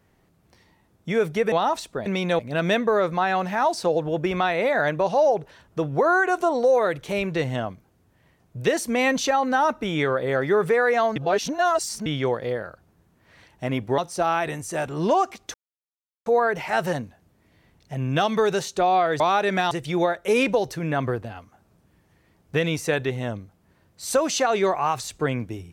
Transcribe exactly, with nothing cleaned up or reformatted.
You have given offspring me no, and a member of my own household will be my heir. And behold, the word of the Lord came to him. This man shall not be your heir. Your very own shall not be your heir. And he brought outside and said, look toward heaven and number the stars. Brought him out if you are able to number them. Then he said to him, so shall your offspring be.